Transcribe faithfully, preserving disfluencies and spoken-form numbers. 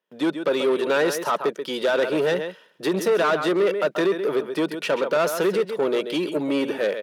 विद्युत परियोजनाएं स्थापित की जा रही हैं, जिनसे राज्य में अतिरिक्त विद्युत क्षमता सृजित होने की उम्मीद है।